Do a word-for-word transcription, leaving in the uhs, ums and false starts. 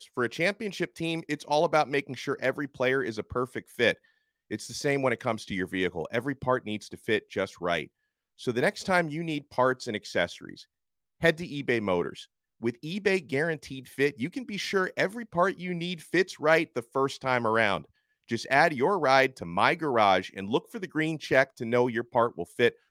For a championship team, it's all about making sure every player is a perfect fit. It's the same when it comes to your vehicle. Every part needs to fit just right. So the next time you need parts and accessories, head to eBay Motors. With eBay Guaranteed Fit, you can be sure every part you need fits right the first time around. Just add your ride to My Garage and look for the green check to know your part will fit